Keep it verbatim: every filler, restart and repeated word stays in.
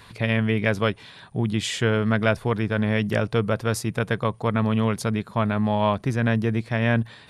helyen végez, vagy úgy is meg lehet fordítani, ha egyel többet veszítetek, akkor nem a nyolcadik, hanem a tizenegyedik helyen